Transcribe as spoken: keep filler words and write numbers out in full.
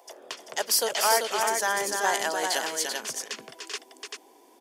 Episode art is designed by L A Johnson.